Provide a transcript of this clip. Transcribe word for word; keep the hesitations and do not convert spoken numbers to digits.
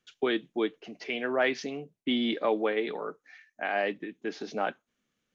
would would containerizing be a way, or uh, this is not